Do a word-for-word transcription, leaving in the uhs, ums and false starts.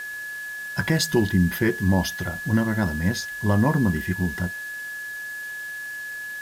Aquest últim fet mostra, una vegada més, l'enorme dificultat.